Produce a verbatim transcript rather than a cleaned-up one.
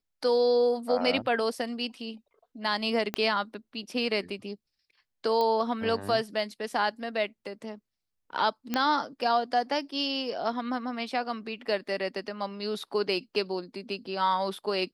तो वो मेरी हाँ। पड़ोसन भी थी, नानी घर के यहाँ पे पीछे ही रहती थी। तो हम लोग हम्म। फर्स्ट बेंच पे साथ में बैठते थे। अब ना क्या होता था कि हम हम हमेशा compete करते रहते थे। मम्मी उसको देख के बोलती थी कि हाँ उसको एक